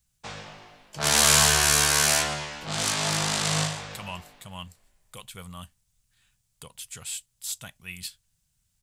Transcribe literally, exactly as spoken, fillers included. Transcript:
Come on, come on. Got to, haven't I? Got to just stack these.